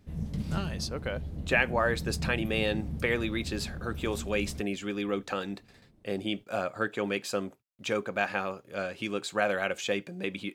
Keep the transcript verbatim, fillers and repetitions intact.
Nice, okay. Jaguar is this tiny man, barely reaches Hercule's waist, and he's really rotund. And he uh, Hercule makes some joke about how uh, he looks rather out of shape, and maybe he,